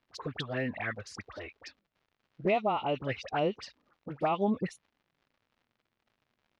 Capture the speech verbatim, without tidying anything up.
des kulturellen Erbes geprägt. Wer war Albrecht Alt und warum ist